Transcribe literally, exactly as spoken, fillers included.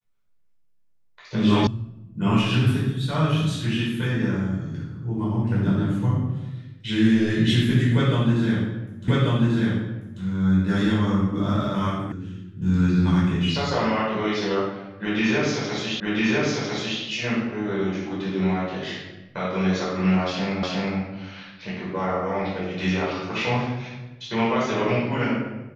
Non, non, j'ai jamais fait tout ça. J'ai- Ce que j'ai fait euh, au Maroc la dernière fois, j'ai j'ai fait du quad dans le désert. Quad dans le désert, euh, derrière euh, à, à côté de, de Marrakech. Ça, c'est à Marrakech. Oui, c'est vrai. Le désert, ça, ça se, le désert, ça, ça se situe un peu euh, du côté de Marrakech. Enfin, dans les agglomérations, quelque part là-bas, en fait, du désert. Franchement, je te mens pas, c'est vraiment cool, hein.